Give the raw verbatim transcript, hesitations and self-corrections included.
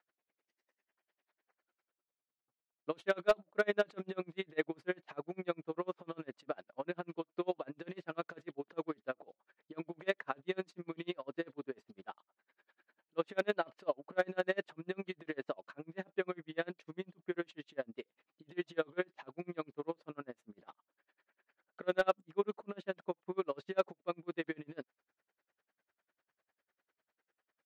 러시아가 우크라이나 점령 뒤 네 곳을 자국 영토로 선언했지만 어느 한 곳도 완전히 장악하지 못하고 있다고 영국의 가디언 신문이 어제 보도했습니다. 러시아는 앞서 우크라이나 내 점령기들에서 강제 합병을 위한 주민투표를 실시한 뒤 이들 지역을 자국 영토로 선언했습니다. 그러나 이고르 코나시안코프 러시아 국방부 대변인은